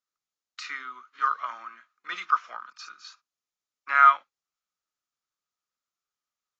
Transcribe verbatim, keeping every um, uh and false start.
to your own MIDI performances. Now,